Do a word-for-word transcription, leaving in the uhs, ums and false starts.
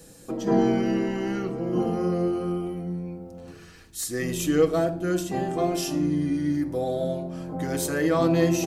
Sécherat de chirachibon, que c'est en échec.